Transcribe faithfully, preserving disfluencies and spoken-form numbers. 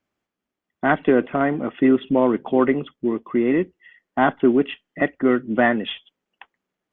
After a time, a few small recordings were created, after which Edgar vanished.